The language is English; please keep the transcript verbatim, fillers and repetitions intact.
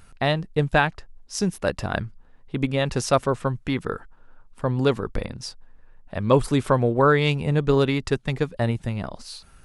And, in fact, since that time, he began to suffer from fever, from liver pains, and mostly from a worrying inability to think of anything else.